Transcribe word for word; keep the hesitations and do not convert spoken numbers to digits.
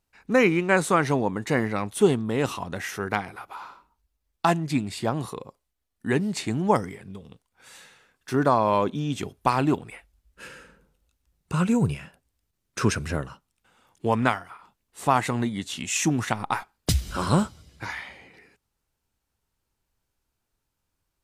那应该算是我们镇上最美好的时代了吧，安静祥和，人情味儿也浓。直到一九八六年。八六年出什么事了？我们那儿啊发生了一起凶杀案。啊？哎，